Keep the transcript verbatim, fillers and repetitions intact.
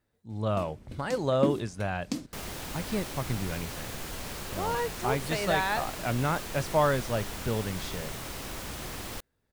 Low. My low is that I can't fucking do anything. What? Don't I just say like that. I'm not as far as like building shit.